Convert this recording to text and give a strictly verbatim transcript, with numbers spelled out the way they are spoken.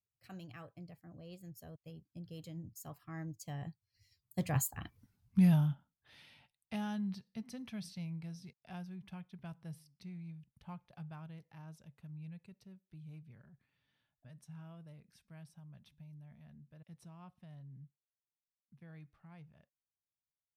coming out in different ways. And so they engage in self-harm to address that. Yeah. And it's interesting because as we've talked about this too, you've talked about it as a communicative behavior. It's how they express how much pain they're in, but it's often very private.